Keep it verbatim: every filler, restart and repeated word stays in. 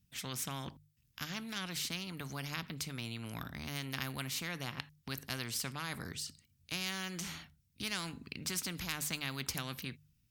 sexual assault. I'm not ashamed of what happened to me anymore, and I want to share that with other survivors. And, you know, just in passing, I would tell a few